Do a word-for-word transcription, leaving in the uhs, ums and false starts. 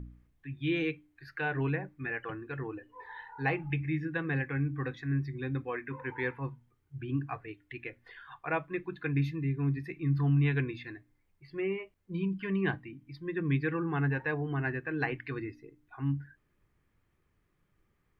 तो ये एक किसका रोल है, मेलाटोनिन का रोल है। Light decreases the melatonin production and signal in the body to prepare for being awake, ठीक है। और आपने कुछ कंडीशन देखे होंगे जैसे इंसोम्निया कंडीशन है, इसमें नींद क्यों नहीं आती, इसमें जो मेजर रोल माना जाता है वो माना जाता है लाइट की वजह से। हम